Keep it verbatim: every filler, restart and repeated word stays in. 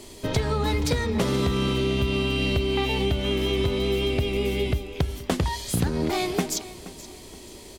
Do unto me something